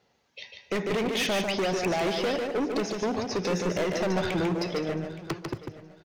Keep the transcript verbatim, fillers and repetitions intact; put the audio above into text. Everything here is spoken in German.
Er bringt Jean-Pierres Leiche und das Buch zu dessen Eltern nach Lothringen.